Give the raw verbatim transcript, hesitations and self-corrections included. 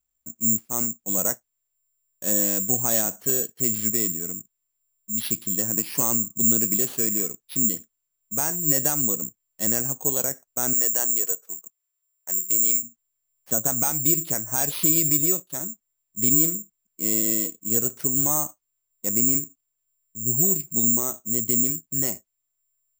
insan olarak e, bu hayatı tecrübe ediyorum. Bir şekilde hani şu an bunları bile söylüyorum. Şimdi ben neden varım? Enel Hak olarak ben neden yaratıldım? Hani benim zaten ben birken, her şeyi biliyorken benim e, yaratılma ya benim zuhur bulma nedenim ne?